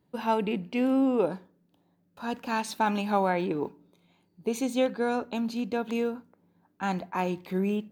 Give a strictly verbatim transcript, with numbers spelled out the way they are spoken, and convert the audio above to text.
Howdy do, podcast family, how are you? This is your girl M G W, and I greet